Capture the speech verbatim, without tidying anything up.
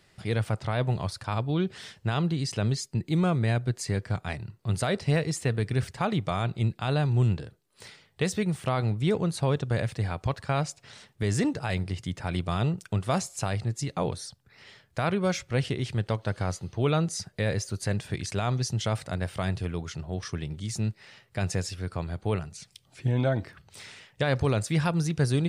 Nach ihrer Vertreibung aus Kabul nahmen die Islamisten immer mehr Bezirke ein. Und seither ist der Begriff Taliban in aller Munde. Deswegen fragen wir uns heute bei F D H Podcast, wer sind eigentlich die Taliban und was zeichnet sie aus? Darüber spreche ich mit Doktor Carsten Polanz. Er ist Dozent für Islamwissenschaft an der Freien Theologischen Hochschule in Gießen. Ganz herzlich willkommen, Herr Polanz. Vielen Dank. Ja, Herr Polanz, wie haben Sie persönlich